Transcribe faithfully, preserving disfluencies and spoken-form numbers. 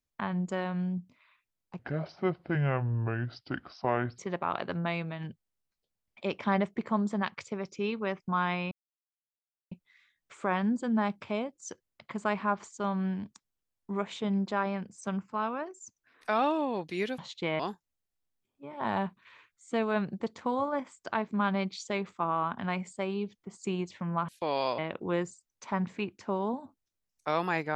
And um, I guess the thing I'm most excited about at the moment, it kind of becomes an activity with my friends and their kids, because I have some Russian giant sunflowers Oh, last year. beautiful. Yeah. So um the tallest I've managed so far, and I saved the seeds from last Full. year, was ten feet tall. Oh my God.